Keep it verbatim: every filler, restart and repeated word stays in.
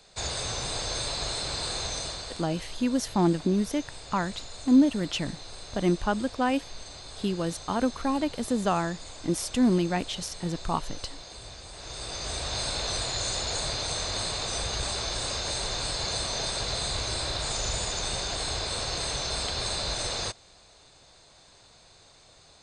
Life, he was fond of music, art, and literature, but in public life, he was autocratic as a czar and sternly righteous as a prophet.